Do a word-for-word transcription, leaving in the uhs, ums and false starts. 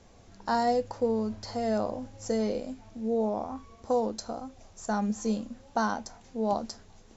I could tell they were put something, but what?